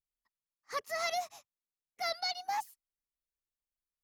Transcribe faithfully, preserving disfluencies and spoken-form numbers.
初春頑張ります。